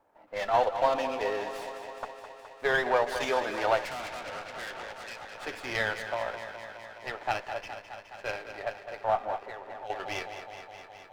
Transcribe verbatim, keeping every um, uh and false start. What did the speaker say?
And all the plumbing is very well sealed, and the electronics are very well sealed. sixty Air cars, they were kind of touchy, so you had to take a lot more care with older vehicles.